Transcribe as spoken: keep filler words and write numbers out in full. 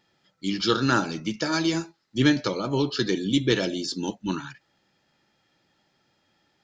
Il Giornale d'Italia diventò la voce del liberalismo monarchico.